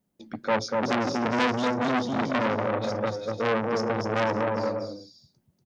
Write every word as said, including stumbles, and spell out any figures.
because this is the most easy or